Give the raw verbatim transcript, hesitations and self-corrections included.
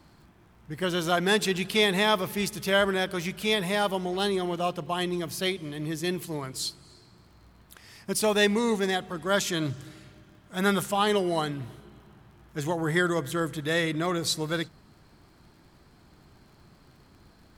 Because as I mentioned, you can't have a Feast of Tabernacles, you can't have a millennium without the binding of Satan and his influence. And so they move in that progression. And then the final one is what we're here to observe today. Notice Leviticus